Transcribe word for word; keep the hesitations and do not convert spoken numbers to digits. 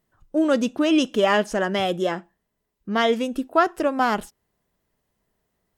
uno di quelli che alza la media, ma il ventiquattro marzo